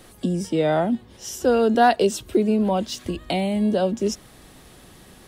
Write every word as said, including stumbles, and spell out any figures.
easier. So that is pretty much the end of this